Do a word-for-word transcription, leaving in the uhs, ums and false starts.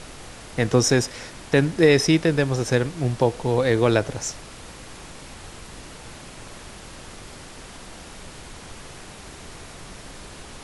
Entonces, ten- eh, sí tendemos a ser un poco ególatras.